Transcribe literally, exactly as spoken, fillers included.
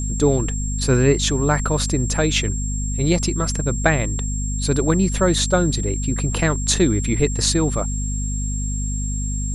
adorned so that it shall lack ostentation, and yet it must have a band, so that when you throw stones at it you can count two if you hit the silver.